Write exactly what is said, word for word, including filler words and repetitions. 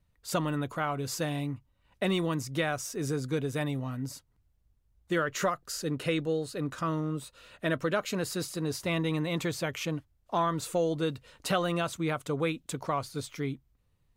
someone in the crowd is saying. Anyone's guess is as good as anyone's. There are trucks and cables and cones, and a production assistant is standing in the intersection, arms folded, telling us we have to wait to cross the street.